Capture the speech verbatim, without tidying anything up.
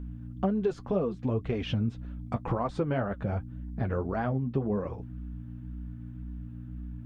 undisclosed locations across America and around the world.